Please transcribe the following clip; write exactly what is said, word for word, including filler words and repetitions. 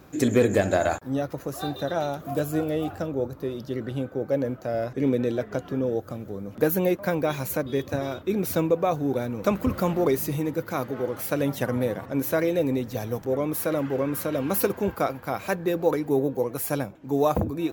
tilber gandara nya ka fosin tara gazingai kango gata igirbi hin ko gananta irmene lakatuno kangono gazingai kanga hasadde ta irmi samba ba hurano tam kul kambore si hiniga ka go salan charmera an sare ne ne jalo borom salam borom salam masal kun ka ka hadde bore go go go salam go wafu